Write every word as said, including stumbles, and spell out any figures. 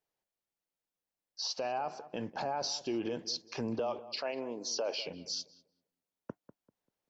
Staff and past students conduct training sessions.